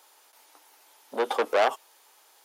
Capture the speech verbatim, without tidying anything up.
D'autre part,